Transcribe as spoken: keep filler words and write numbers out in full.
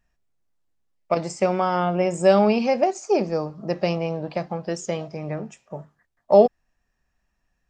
Pode ser uma lesão irreversível, dependendo do que acontecer, entendeu? Tipo, ou